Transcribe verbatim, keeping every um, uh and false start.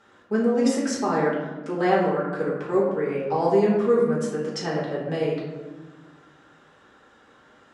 When the lease expired, the landlord could appropriate all the improvements that the tenant had made.